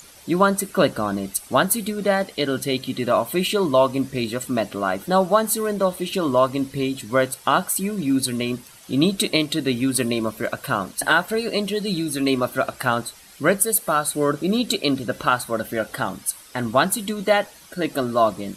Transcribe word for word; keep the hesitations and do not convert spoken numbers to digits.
You want to click on it. Once you do that, it'll take you to the official login page of MetLife. Now once you're in the official login page where it asks you username, you need to enter the username of your account. After you enter the username of your account, where it says password, you need to enter the password of your account. And once you do that, click on login.